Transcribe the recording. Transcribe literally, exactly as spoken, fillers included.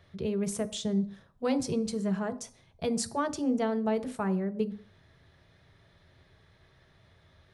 A reception went into the hut, and squatting down by the fire began